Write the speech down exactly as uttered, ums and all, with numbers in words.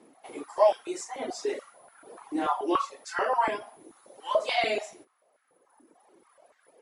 and you crump your sandwich there. Now I want you to turn around, walk your ass,